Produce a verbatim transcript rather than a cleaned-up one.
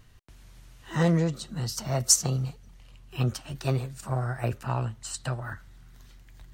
Hundreds must have seen it and taken it for a fallen star.